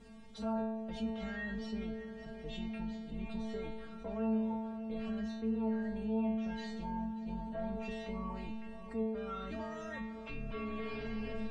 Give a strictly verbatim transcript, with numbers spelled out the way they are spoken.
So, as you can see, as you can, as you can see, all in all, it has been an interesting, an interesting week. Goodbye.